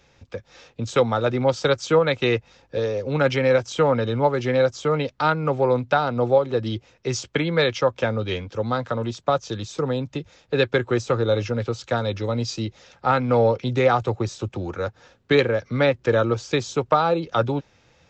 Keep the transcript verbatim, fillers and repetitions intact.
Insomma, la dimostrazione che eh, una generazione, le nuove generazioni hanno volontà, hanno voglia di esprimere ciò che hanno dentro, mancano gli spazi e gli strumenti, ed è per questo che la Regione Toscana e Giovani Sì hanno ideato questo tour, per mettere allo stesso pari adulti